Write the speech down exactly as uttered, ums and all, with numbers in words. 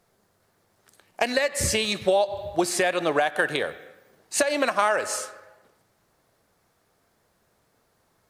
And let's see what was said on the record here. Simon Harris.